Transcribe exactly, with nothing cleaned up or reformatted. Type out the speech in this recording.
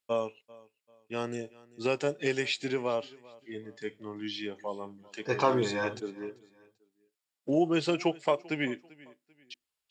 var. Yani zaten eleştiri var yeni teknolojiye falan. E tabii Teknolojinin yani. getirdiği. O mesela çok farklı bir